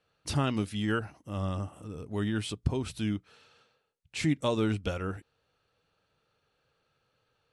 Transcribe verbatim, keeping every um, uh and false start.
time of year uh, where you're supposed to treat others better.